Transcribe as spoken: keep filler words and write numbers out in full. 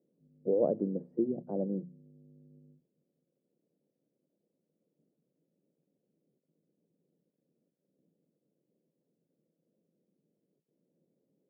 وعقده النفسية على مين؟